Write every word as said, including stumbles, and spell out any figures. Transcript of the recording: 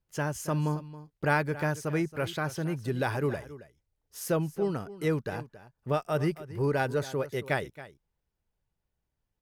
चाससम्म प्रागका सबै प्रशासनिक जिल्लाहरूलाई सम्पूर्ण एउटा वा अधिक भूराजस्व एकाइ